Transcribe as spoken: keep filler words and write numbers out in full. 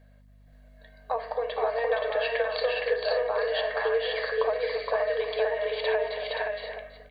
Aufgrund mangelnder Unterstützung des albanischen Königs konnte sich seine Regierung nicht halten.